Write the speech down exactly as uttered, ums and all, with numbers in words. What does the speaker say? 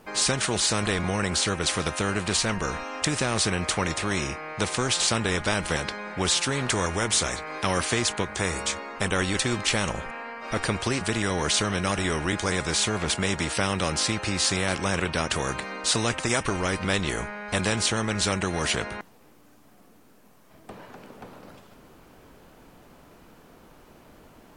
Central Sunday morning service for the third of December, two thousand twenty-three, the first Sunday of Advent, was streamed to our website, our Facebook page, and our YouTube channel. A complete video or sermon audio replay of the service may be found on c p c atlanta dot org. Select the upper right menu, and then Sermons under Worship.